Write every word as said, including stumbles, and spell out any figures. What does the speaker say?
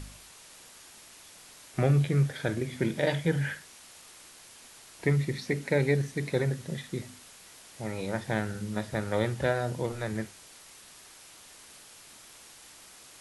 ممكن تخليك في الآخر تمشي في سكة غير السكة اللي أنت كنت ماشي فيها. يعني مثلا مثلا لو أنت قلنا إن